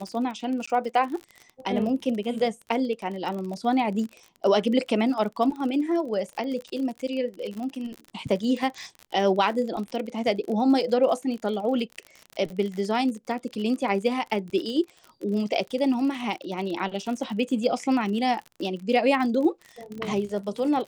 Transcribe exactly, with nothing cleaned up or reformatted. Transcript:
المصانع عشان المشروع بتاعها، أنا إمم. ممكن بجد أسألِك عن ال عن المصانع دي وأجيب لِك كمان أرقامها منها وأسألِك إيه الmaterial اللي ممكن تحتاجيها آآ وعدد الأمتار بتاعتها قد إيه، وهُم يقدروا أصلًا يطلّعوا لِك آآ بالdesigns بتاعتِك اللي أنتِ عايزاها قد إيه، ومتأكدة إن هُم ه يعني علشان صاحبتي دي أصلًا عميلة يعني كبيرة أوي عندهم، تمام. هيضبّطوا لنا